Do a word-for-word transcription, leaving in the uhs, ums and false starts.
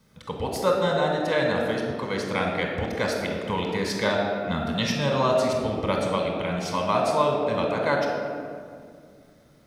Podstatné nájdete aj na facebookovej stránke podcasty Aktuality bodka es ká. Na dnešnej relácii spolupracovali Branislav Václav, Eva Takáč